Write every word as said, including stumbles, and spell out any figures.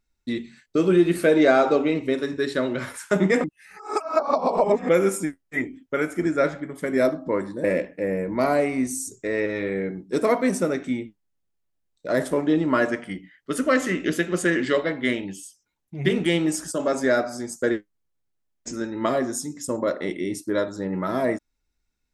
E todo dia de feriado alguém inventa de deixar um gato na minha. Mas assim, parece que eles acham que no feriado pode, né? É, é, mas é, eu tava pensando aqui, a gente falando de animais aqui. Você conhece, eu sei que você joga games. Tem Uhum. games que são baseados em experiências animais, assim, que são ba- eh, eh, inspirados em animais?